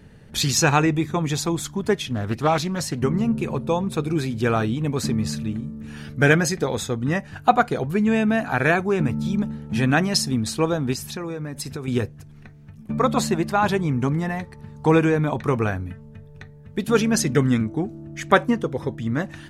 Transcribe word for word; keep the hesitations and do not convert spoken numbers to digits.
Přísahali bychom, že jsou skutečné. Vytváříme si domněnky o tom, co druzí dělají nebo si myslí, bereme si to osobně a pak je obvinujeme a reagujeme tím, že na ně svým slovem vystřelujeme citový jed. Proto si vytvářením domněnek koledujeme o problémy. Vytvoříme si domněnku, špatně to pochopíme